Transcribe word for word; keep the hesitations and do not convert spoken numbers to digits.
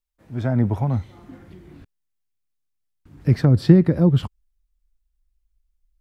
We zijn nu begonnen. Ik zou het zeker elke school